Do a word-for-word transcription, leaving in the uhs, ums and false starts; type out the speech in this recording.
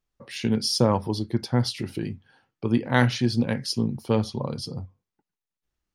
The eruption itself was a catastrophe, but the ash is an excellent fertilizer.